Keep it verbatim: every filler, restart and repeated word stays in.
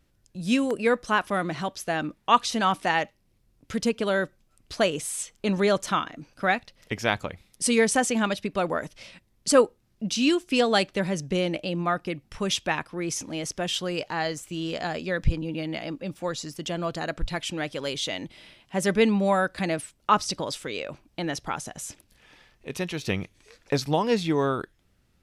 you your platform helps them auction off that particular place in real time, correct? Exactly. So you're assessing how much people are worth. So do you feel like there has been a market pushback recently, especially as the uh, European Union enforces the General Data Protection Regulation? Has there been more kind of obstacles for you in this process? It's interesting. As long as you're